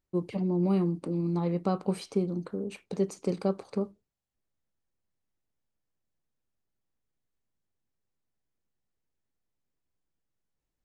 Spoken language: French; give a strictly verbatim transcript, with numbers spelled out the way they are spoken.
au pire moment et on on n'arrivait pas à profiter. Donc euh, je- peut-être c'était le cas pour toi.